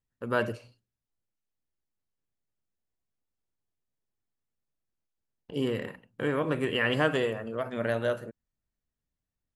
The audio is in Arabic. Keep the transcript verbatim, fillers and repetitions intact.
بدل. اي اي والله، ق- يعني هذا يعني واحدة من الرياضيات.